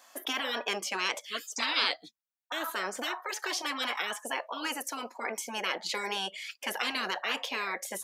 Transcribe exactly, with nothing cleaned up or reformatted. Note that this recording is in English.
Let's get on into it. Let's do it. Awesome. So that first question I want to ask, because I always, it's so important to me, that journey, because I know that I care to